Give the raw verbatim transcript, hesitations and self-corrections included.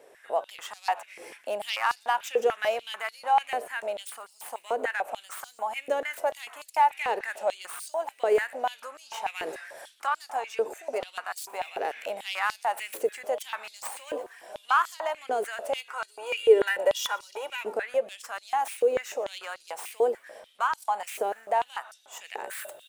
واقع شود. این هیئت نقش جامعه مدنی را در تامین صلح و ثبات در افغانستان مهم دانست و تاکید کرد که حرکت‌های صلح باید مردمی شوند تا نتایج خوبی را به دست بیاورد. این هیئت از انستیتوت تامین صلح و حل منازعات کاروی ایرلند شمالی و همکاری بریتانیا از سوی شورای عالی صلح و افغانستان دعوت شده است.